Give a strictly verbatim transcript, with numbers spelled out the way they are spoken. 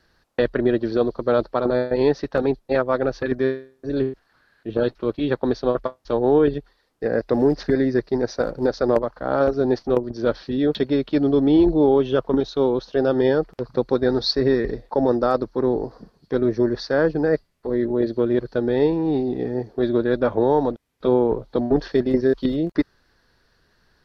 é, primeira divisão do Campeonato Paranaense e também tem a vaga na Série B brasileira. Já estou aqui, já começou a preparação hoje. Estou é, muito feliz aqui nessa, nessa nova casa, nesse novo desafio. Cheguei aqui no domingo, hoje já começou os treinamentos. Estou podendo ser comandado por o, pelo Júlio Sérgio, né? Que foi o ex-goleiro também, e, o ex-goleiro da Roma. Estou muito feliz aqui.